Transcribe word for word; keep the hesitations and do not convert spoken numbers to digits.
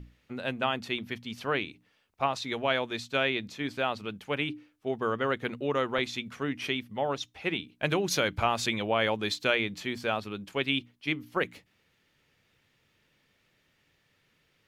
and nineteen fifty-three. Passing away on this day in two thousand twenty, former American auto racing crew chief Morris Penny. And also passing away on this day in two thousand twenty, Jim Frick.